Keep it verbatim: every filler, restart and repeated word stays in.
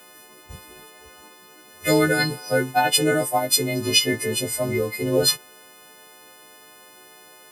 Jordan, her Bachelor of Arts in English Literature from York University.